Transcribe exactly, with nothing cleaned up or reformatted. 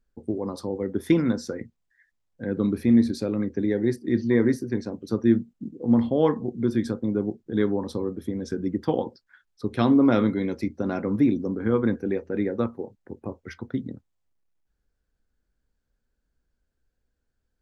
vårdnadshavare befinner sig. De befinner sig sällan i ett elevregister till exempel. Så att det, om man har betygssättning där elev- och vårdnadshavare befinner sig digitalt, så kan de även gå in och titta när de vill. De behöver inte leta reda på, på papperskopiorna.